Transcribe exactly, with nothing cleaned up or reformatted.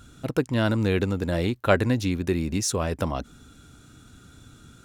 യഥാർത്ഥ ജ്ഞാനം നേടുന്നതിനായി കഠിന ജീവിതരീതി സ്വായത്തമാക്കി.